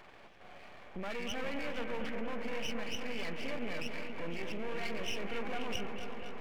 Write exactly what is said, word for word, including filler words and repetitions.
Marisa Benito confirmó que es una estrella en ciernes. Con diecinueve años se proclamó su